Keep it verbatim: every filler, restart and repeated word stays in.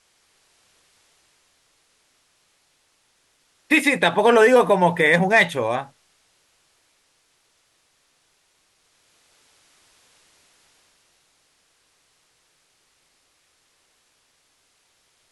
Sí, sí, tampoco lo digo como que es un hecho, ¿ah?